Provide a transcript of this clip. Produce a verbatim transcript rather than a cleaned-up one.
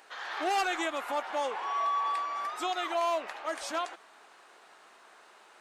What a game of football! Donegal are champions.